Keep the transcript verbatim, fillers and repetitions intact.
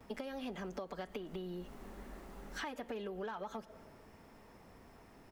นี่ก็ยังเห็นทำตัวปกติดีใครจะไปรู้ล่ะว่าเขา